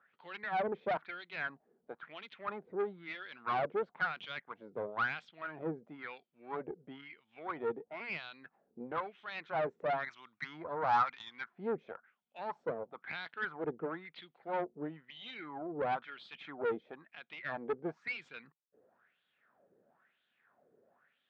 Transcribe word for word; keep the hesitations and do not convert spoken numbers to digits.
According to Adam Schefter, again, the twenty twenty-three year in Rodgers' contract, which is the last one in his deal, would be voided, and no franchise tags would be allowed in the future. Also, the Packers would agree to, quote, review Rodgers' situation at the end of the season.